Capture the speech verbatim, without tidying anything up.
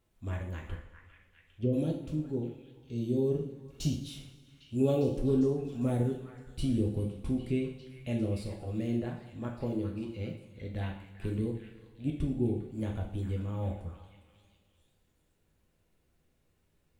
mar ng'ato. Joma tugo e yor tich nuang'o thuolo mar tiyo kod tuke e loso omenda makonyogi e, e dak, kendo gitugo nyaka pinje maoko.